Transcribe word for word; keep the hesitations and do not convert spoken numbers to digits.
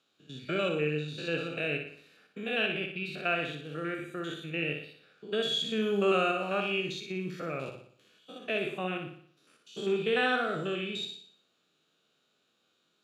Joe is says, okay, we gotta get these guys at the very first minute. Let's do uh, audience intro. Okay, fine. So we get out our hoodies.